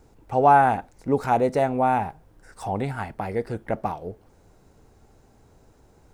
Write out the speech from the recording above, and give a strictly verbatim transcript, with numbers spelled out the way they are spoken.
เพราะว่าลูกค้าได้แจ้งว่าของที่หายไปก็คือกระเป๋า